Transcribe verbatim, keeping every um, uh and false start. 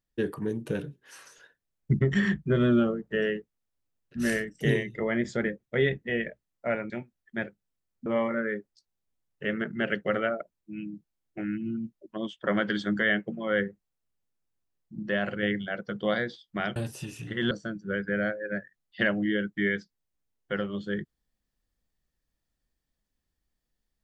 Voy a comentar. No, no, no, que, me, que, que buena historia. Oye, eh, hablando, me recuerdo ahora de, eh, me, me recuerda un- un- unos programas de televisión que habían como de, de arreglar tatuajes mal. Ah, sí, Y sí. los ¿sabes? Era, era, era muy divertido eso, pero no sé.